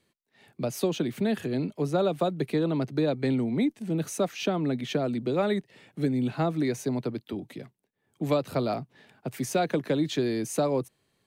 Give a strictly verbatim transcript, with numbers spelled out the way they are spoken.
בעשור שלפני כן, אוזל עבד בקרן המטבע הבינלאומית ונחשף שם לגישה הליברלית ונלהב ליישם אותה בטורקיה. ובהתחלה, התפיסה הכלכלית ששר האוצר